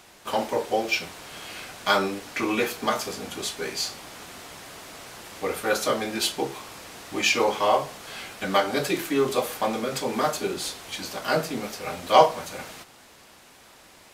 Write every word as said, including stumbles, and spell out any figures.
come propulsion and to lift matters into space. For the first time in this book, we show how the magnetic fields of fundamental matters, which is the antimatter and dark matter,